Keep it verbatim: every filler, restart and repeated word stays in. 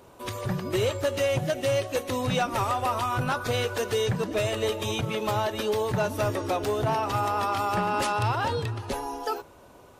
देख देख देख तू यहाँ वहाँ न फेंक, देख फैलेगी बीमारी, होगा सबका बुरा हाल।